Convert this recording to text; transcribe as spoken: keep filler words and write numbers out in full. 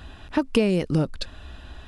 How gay it looked!